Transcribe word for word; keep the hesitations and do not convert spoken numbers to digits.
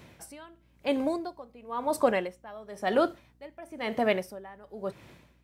En Mundo continuamos con el estado de salud del presidente venezolano Hugo Chávez.